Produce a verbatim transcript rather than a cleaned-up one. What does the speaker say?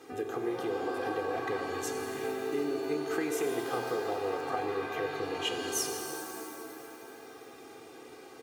the curriculum of endoecho is in increasing the comfort level of primary care clinicians.